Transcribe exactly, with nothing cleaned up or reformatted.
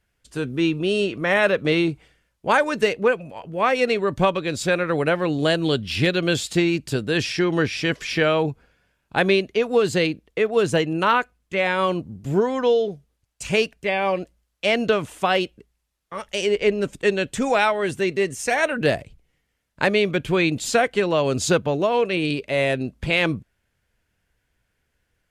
to be me mad at me. Why would they? Why any Republican senator would ever lend legitimacy to this Schumer Schiff show? I mean, it was a it was a knockdown, brutal takedown, end of fight in the in the two hours they did Saturday. I mean, between Sekulow and Cipollone and Pam